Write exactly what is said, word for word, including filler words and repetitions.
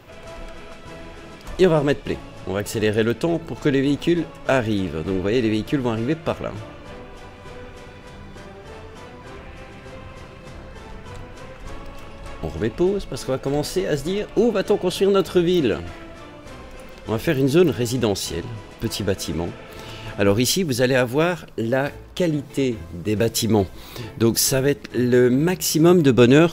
Et on va remettre play. On va accélérer le temps pour que les véhicules arrivent. Donc vous voyez, les véhicules vont arriver par là. On remet pause parce qu'on va commencer à se dire où va-t-on construire notre ville? On va faire une zone résidentielle, petit bâtiment. Alors ici, vous allez avoir la qualité des bâtiments. Donc ça va être le maximum de bonheur